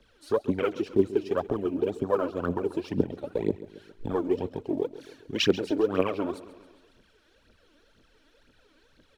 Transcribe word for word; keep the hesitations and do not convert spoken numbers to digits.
Svaki igrač koji istrči na polju Dresu Varaždana, Gorice, Šibenika, pa je ne mogu vrijeđati tako god. Više deset godina, nažalost,